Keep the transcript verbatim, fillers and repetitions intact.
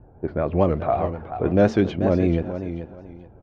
It's now it's woman power. But message, money,